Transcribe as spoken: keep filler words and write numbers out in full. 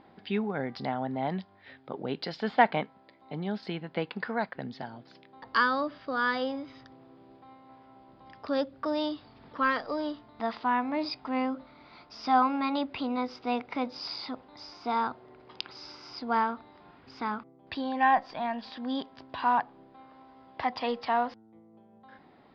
a few words now and then, but wait just a second, and you'll see that they can correct themselves. Owl flies quickly, quietly. The farmers grew so many peanuts they could sell, swell, sell. Peanuts and sweet pot potatoes.